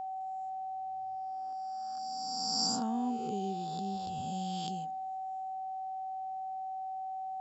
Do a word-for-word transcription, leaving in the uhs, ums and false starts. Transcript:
самые деньги